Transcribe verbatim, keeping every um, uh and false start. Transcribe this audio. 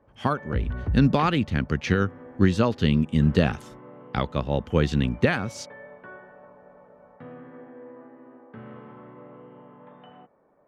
heart rate, and body temperature, resulting in death. Alcohol poisoning deaths